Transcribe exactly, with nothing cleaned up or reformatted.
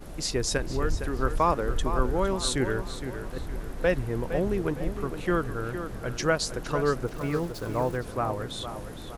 Alicia sent word through her father to her royal suitor that wed him only when he procured her a dress the color of the fields and all their flowers.